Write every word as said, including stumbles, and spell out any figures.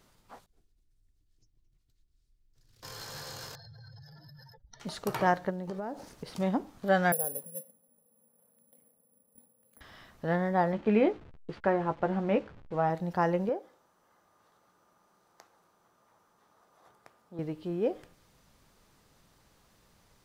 इसको तैयार करने के बाद इसमें हम रना डालेंगे। रना डालने के लिए इसका यहाँ पर हम एक वायर निकालेंगे। ये देखिए, ये